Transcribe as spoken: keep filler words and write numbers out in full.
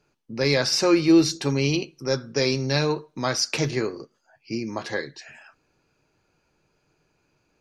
"They are so used to me that they know my schedule," he muttered.